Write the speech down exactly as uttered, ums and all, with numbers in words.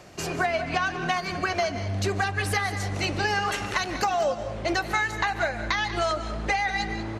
Brave young men and women to represent the blue and gold in the first ever annual Barron